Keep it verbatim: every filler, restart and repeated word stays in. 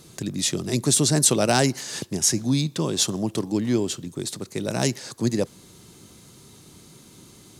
televisione. E in questo senso la RAI mi ha seguito e sono molto orgoglioso di questo, perché la RAI, come dire,